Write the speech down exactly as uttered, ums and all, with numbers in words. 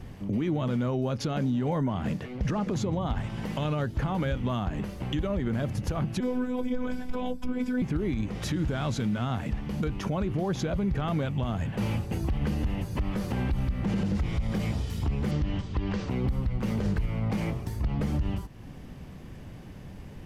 We want to know what's on your mind. Drop us a line on our comment line. You don't even have to talk to a real human. Call three three three, two thousand nine, the twenty-four seven comment line.